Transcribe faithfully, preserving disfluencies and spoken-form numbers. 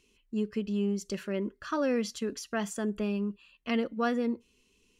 You could use different colors to express something, and it wasn't